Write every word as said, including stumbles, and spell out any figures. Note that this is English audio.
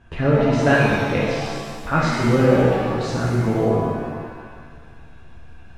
County Stand guests, pass the word for Sam Gore.